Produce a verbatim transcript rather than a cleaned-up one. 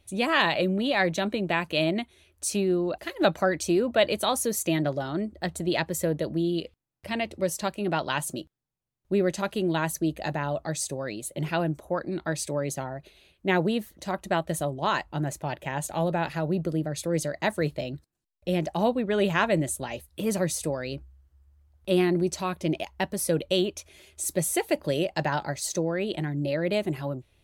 Yeah, and we are jumping back in to kind of a part two, but it's also standalone up to the episode that we kind of was talking about last week. We were talking last week about our stories and how important our stories are. Now, we've talked about this a lot on this podcast, all about how we believe our stories are everything. And all we really have in this life is our story. And we talked in episode eight specifically about our story and our narrative and how